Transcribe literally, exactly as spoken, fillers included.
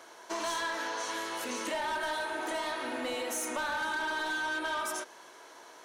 filtrada entre mis manos.